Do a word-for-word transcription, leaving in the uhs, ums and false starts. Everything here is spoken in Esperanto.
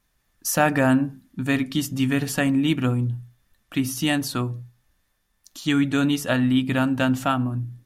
Sagan verkis diversajn librojn pri scienco, kiuj donis al li grandan famon.